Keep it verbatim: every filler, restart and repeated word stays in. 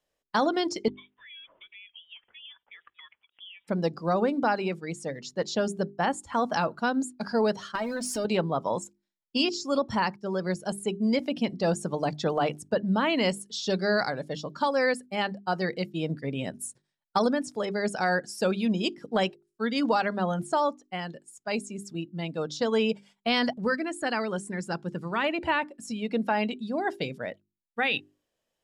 Element is from the growing body of research that shows the best health outcomes occur with higher sodium levels. Each little pack delivers a significant dose of electrolytes, but minus sugar, artificial colors, and other iffy ingredients. Element's flavors are so unique, like fruity watermelon salt and spicy sweet mango chili. And we're going to set our listeners up with a variety pack so you can find your favorite. Right.